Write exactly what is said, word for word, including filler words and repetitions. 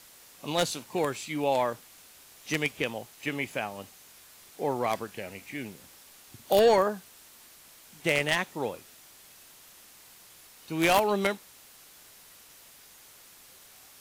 Unless, of course, you are Jimmy Kimmel, Jimmy Fallon, or Robert Downey Junior Or Dan Aykroyd. Do we all remember?